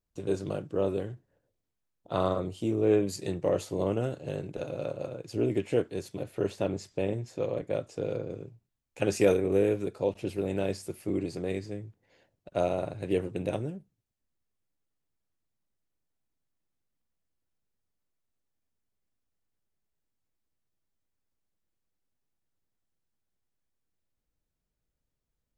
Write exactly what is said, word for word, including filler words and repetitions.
to visit my brother. Um, he lives in Barcelona, and uh, it's a really good trip. It's my first time in Spain, so I got to kind of see how they live. The culture is really nice. The food is amazing. Uh, have you ever been down there?